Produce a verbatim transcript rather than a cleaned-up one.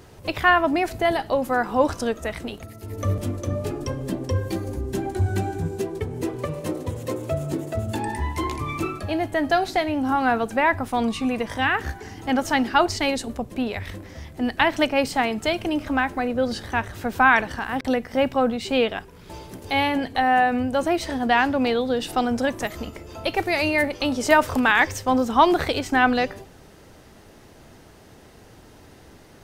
Ik ga wat meer vertellen over hoogdruktechniek. In de tentoonstelling hangen wat werken van Julie de Graag en dat zijn houtsneden op papier. En eigenlijk heeft zij een tekening gemaakt, maar die wilde ze graag vervaardigen, eigenlijk reproduceren. En um, dat heeft ze gedaan door middel dus van een druktechniek. Ik heb er hier eentje zelf gemaakt, want het handige is namelijk